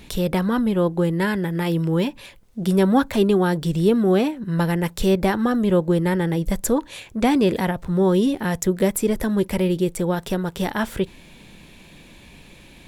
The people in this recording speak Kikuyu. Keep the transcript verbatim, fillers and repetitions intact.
kenda ma mĩrongo ĩnana na ĩmwe nginya mwaka-inĩ wa ngiri ĩmwe magana kenda ma mĩrongo ĩnana na ithatũ, Daniel Arap Moi atungatire ta mũikarĩri gĩtĩ wa kĩama kĩa Africa